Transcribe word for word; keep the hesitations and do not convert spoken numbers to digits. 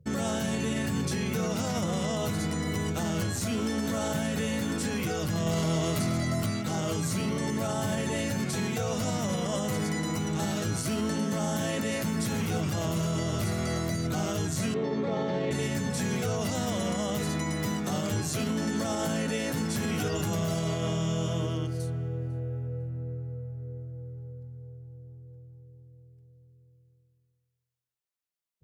Right into your heart. I'll zoom right into your heart. I'll zoom right into your heart. I'll zoom right into your heart. I'll zoom right into your heart. I'll zoom right into your heart.